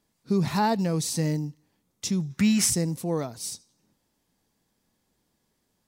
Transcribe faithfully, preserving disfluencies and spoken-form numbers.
who had no sin, to be sin for us.